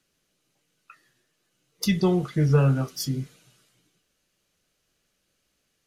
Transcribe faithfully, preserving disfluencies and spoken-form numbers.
Qui donc les a avertis?